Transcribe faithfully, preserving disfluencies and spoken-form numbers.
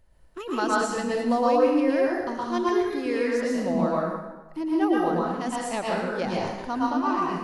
I must have been flowing here a hundred years and more, and no one has ever yet come by.